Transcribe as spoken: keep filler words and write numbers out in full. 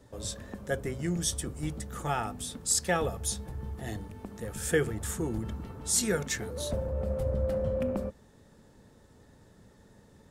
that they use to eat crabs, scallops, and their favorite food, sea urchins.